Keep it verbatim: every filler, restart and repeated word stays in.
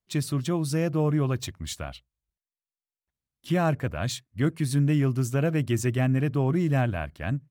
cesurca uzaya doğru yola çıkmışlar. İki arkadaş, gökyüzünde yıldızlara ve gezegenlere doğru ilerlerken,